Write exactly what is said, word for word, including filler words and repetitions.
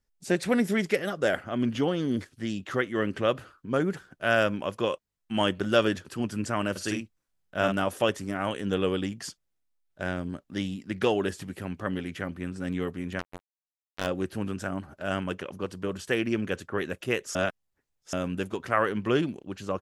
So twenty-three is getting up there. I'm enjoying the create your own club mode. Um, I've got my beloved Taunton Town F C um, now fighting it out in the lower leagues. Um, the the goal is to become Premier League champions and then European champions uh, with Taunton Town. Um, I got, I've got to build a stadium, get to create their kits. Uh, um, they've got Claret and Blue, which is our